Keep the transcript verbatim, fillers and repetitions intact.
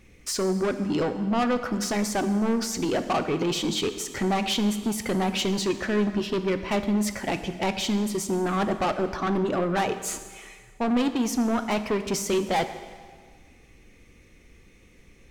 So what real moral concerns are mostly about relationships, connections, disconnections, recurring behavior patterns, collective actions. Is not about autonomy or rights. Or maybe it's more accurate to say that